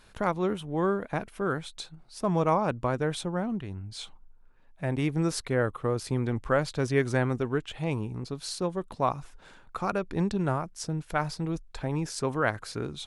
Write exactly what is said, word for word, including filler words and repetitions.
Travelers were, at first, somewhat awed by their surroundings, and even the Scarecrow seemed impressed as he examined the rich hangings of silver cloth caught up into knots and fastened with tiny silver axes,